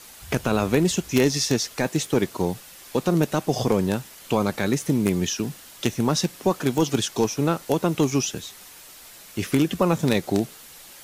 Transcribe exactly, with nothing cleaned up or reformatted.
Καταλαβαίνεις ότι έζησες κάτι ιστορικό όταν μετά από χρόνια το ανακαλείς στη μνήμη σου και θυμάσαι πού ακριβώς βρισκόσουνα όταν το ζούσες. Οι φίλοι του Παναθηναϊκού